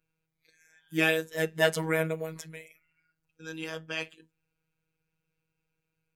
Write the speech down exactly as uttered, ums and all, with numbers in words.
Yeah, that, that's a random one to me. And then you have vacuum.